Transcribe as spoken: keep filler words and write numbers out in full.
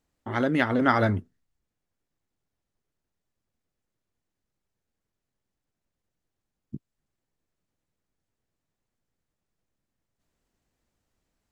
عالمي عالمي عالمي.